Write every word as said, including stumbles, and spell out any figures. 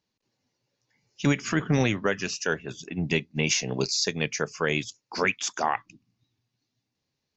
He would frequently register his indignation with the signature phrase "Great Scott!".